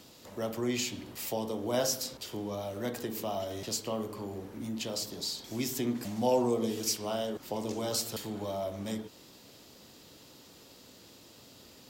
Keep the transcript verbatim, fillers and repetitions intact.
reparation for the West to uh, rectify historical injustice. We think morally it's right for the West to uh, make